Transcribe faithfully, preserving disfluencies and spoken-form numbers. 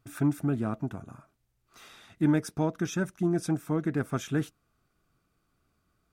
fünf Milliarden Dollar. Im Exportgeschäft ging es infolge der Verschlechterung